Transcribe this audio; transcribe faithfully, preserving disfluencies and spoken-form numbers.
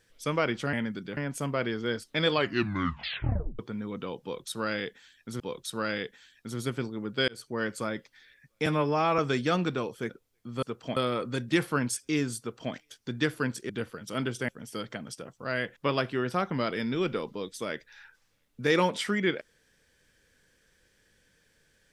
somebody training the different somebody is this, and it like it makes with the new adult books, right? It's books, right? And specifically with this, where it's like in a lot of the young adult fiction, the, the point, the, the difference is the point. The difference is difference. Understand difference, that kind of stuff, right? But like you were talking about in new adult books, like they don't treat it